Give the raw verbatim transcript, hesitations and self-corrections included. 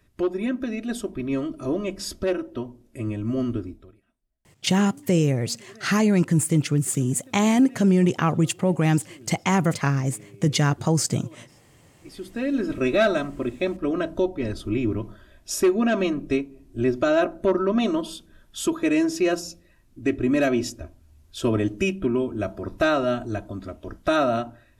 podrían pedirle su opinión a un experto en el mundo editorial. Job fairs, hiring constituencies, and community outreach programs to advertise the job posting. Y si ustedes les regalan, por ejemplo, una copia de su libro, seguramente les va a dar por lo menos sugerencias de primera vista sobre el título, la portada, la contraportada,